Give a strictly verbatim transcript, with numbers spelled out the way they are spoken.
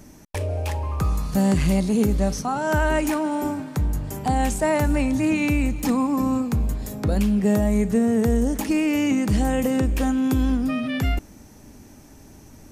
पहली दफा यूं ऐसे मिली तू, बन गई दिल की धड़कन।